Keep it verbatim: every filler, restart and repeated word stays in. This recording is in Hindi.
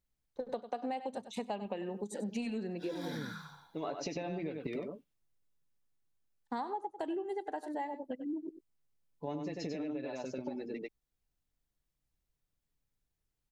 तो तब तक मैं कुछ अच्छे कर्म कर लूं, कुछ जी लूं जिंदगी अपनी। तुम अच्छे कर्म भी करती हो? हाँ मतलब कर लूंगी, जब पता चल जाएगा तो कर लूंगी। कौन से अच्छे कर्म करे आज तक तुमने जिंदगी?